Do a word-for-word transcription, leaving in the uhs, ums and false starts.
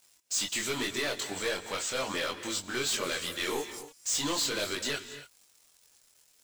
Si tu veux m'aider à trouver un coiffeur, mets un pouce bleu sur la vidéo, sinon cela veut dire